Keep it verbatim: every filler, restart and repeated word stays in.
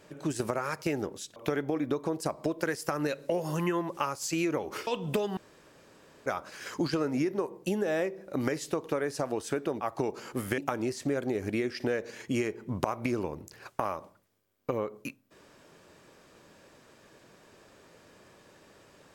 takú zvrátenosť, ktoré boli dokonca potrestané ohňom a sírou. Od Už len jedno iné mesto, ktoré sa vo svetom ako veľmi a nesmierne hriešné, je Babylon. A e,